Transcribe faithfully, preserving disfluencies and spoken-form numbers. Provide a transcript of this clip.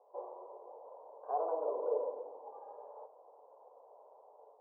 കാരണങ്ങളുണ്ട്.